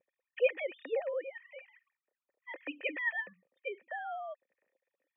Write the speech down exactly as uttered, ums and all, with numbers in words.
¿qué energía voy a hacer? Así que nada, esto